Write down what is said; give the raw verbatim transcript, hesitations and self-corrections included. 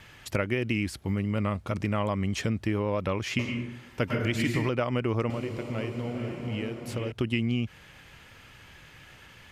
tragédií, vzpomeňme na kardinála Mincentyho a další, tak když si tohle dáme dohromady, tak najednou je celé to dění